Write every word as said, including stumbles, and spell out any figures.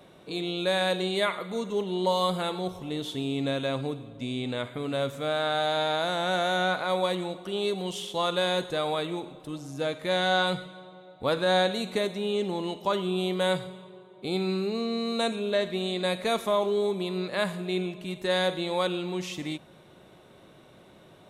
إلا ليعبدوا الله مخلصين له الدين حنفاء ويقيموا الصلاة ويؤتوا الزكاة وذلك دين القيمة إن الذين كفروا من أهل الكتاب والمشركين